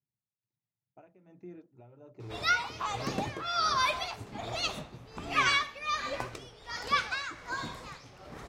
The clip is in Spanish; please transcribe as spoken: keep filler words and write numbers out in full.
¿Para qué mentir? La verdad que...